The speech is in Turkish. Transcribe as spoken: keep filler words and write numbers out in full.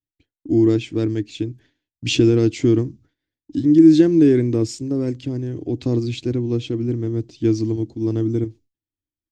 Uğraş vermek için bir şeyler açıyorum. İngilizcem de yerinde aslında. Belki hani o tarz işlere bulaşabilirim. Evet, yazılımı kullanabilirim.